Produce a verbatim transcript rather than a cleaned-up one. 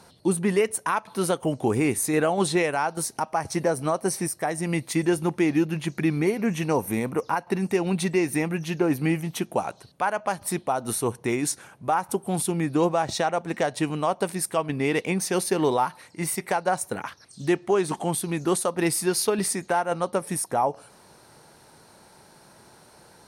Os bilhetes aptos a concorrer serão gerados a partir das notas fiscais emitidas no período de primeiro de novembro a trinta e um de dezembro de dois mil e vinte e quatro. Para participar dos sorteios, basta o consumidor baixar o aplicativo Nota Fiscal Mineira em seu celular e se cadastrar. Depois, o consumidor só precisa solicitar a nota fiscal